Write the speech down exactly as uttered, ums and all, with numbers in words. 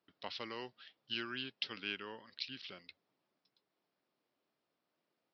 Buffalo, Erie, Toledo und Cleveland.